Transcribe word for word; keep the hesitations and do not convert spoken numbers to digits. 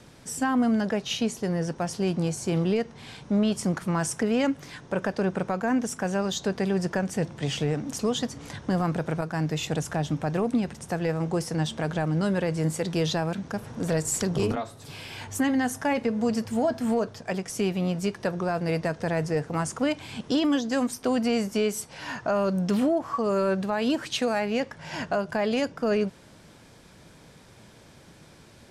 Самый многочисленный за последние семь лет митинг в Москве, про который пропаганда сказала, что это люди концерт пришли слушать. Мы вам про пропаганду еще расскажем подробнее. Я представляю вам гостя нашей программы номер один Сергей Жаворонков. Здравствуйте, Сергей. Здравствуйте. С нами на скайпе будет вот-вот Алексей Венедиктов, главный редактор радио «Эхо Москвы». И мы ждем в студии здесь двух, двоих человек, коллег.